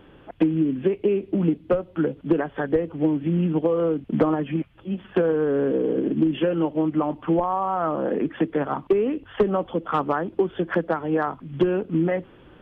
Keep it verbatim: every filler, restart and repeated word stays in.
pays élevé et où les peuples de la S A D C vont vivre dans la justice, euh, les jeunes auront de l'emploi, euh, et cetera. Et c'est notre travail au secrétariat de mettre